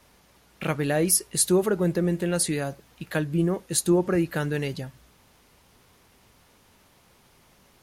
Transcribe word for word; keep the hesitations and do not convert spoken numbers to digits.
Rabelais estuvo frecuentemente en la ciudad, y Calvino estuvo predicando en ella.